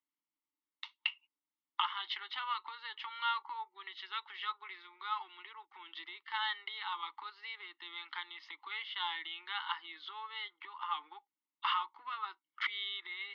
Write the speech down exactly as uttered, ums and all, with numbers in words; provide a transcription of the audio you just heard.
aha kiro ky'abakozi eky'omwaka ogu nikiza kujagurizibwa omuri Rukungiri kandi abakozi betebenkanise kwesharinga ah'izooba eryo ahabw'okuba batwire